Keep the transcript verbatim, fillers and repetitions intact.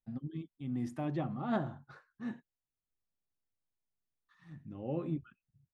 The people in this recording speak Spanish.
dándome en esta llamada. No,